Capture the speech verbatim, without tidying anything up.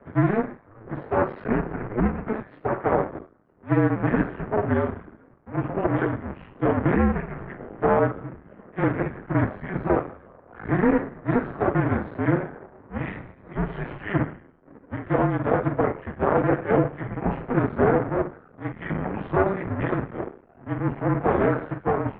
Filho está sempre muito destacado e é nesse momento, nos momentos também de dificuldade, que a gente precisa reestabelecer e insistir em que a unidade partidária é o que nos preserva e que nos alimenta e nos fortalece para os